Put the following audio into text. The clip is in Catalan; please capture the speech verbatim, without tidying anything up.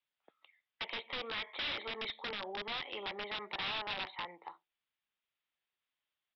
Aquesta imatge és la més coneguda i la més emprada de la santa.